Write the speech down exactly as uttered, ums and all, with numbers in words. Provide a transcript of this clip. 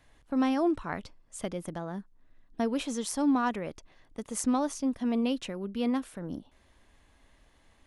"For my own part," said Isabella, "my wishes are so moderate that the smallest income in nature would be enough for me."